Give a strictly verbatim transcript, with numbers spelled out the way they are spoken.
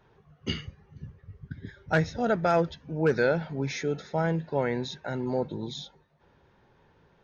I thought about whether we should find coins and models.